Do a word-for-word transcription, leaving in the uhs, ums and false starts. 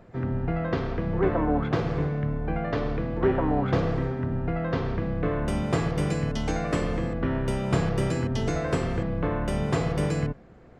Rigor mortis. Rigor mortis.